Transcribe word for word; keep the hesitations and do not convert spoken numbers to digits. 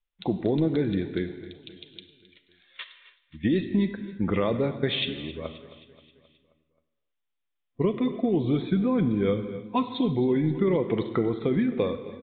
купона газеты. Вестник Града Кощеева. Протокол заседания Особого императорского совета